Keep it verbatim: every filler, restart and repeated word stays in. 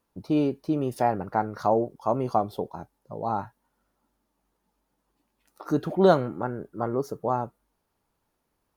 ที่ที่มีแฟนเหมือนกันเขาเขามีความสุขครับแต่ว่าคือทุกเรื่องมันมันรู้สึกว่า